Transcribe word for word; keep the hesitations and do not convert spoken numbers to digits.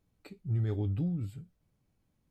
numéro douze